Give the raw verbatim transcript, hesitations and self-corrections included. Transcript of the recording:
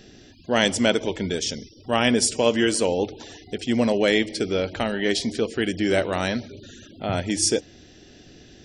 Ryan's medical condition. Ryan is twelve years old. If you want to wave to the congregation, feel free to do that, Ryan. Uh, he's sitting